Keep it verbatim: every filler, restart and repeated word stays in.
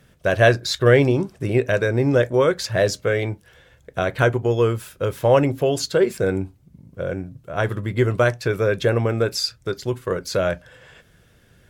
that has screening the, at an Inlet Works has been uh, capable of, of finding false teeth and and able to be given back to the gentleman that's that's looked for it. So